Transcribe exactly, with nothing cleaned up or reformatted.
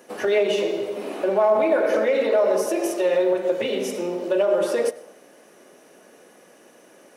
creation. And while we are created on the sixth day with the beast, and the number six